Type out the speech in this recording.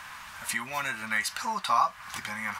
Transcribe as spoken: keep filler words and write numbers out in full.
If you wanted a nice pillow top, depending on